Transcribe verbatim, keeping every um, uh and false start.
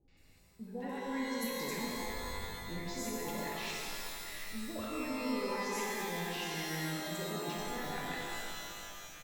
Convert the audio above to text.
What were you doing? Your secret dash. What were you